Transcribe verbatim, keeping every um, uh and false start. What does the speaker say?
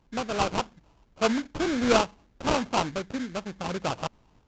ไม่เป็นไรครับผมขึ้นเรือข้ามฝั่งไปขึ้นรถไฟฟ้าดีกว่าครับ